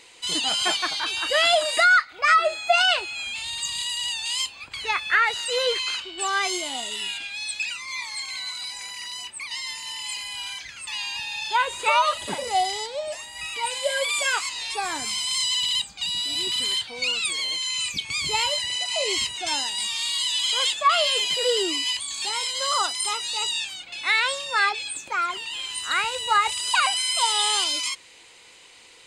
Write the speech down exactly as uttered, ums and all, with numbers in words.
We got no fish! They're actually crying. They're saying, please, can you get some? You need to record this. Say please first. They're saying please. They're not. They're saying, I want some. I want some fish.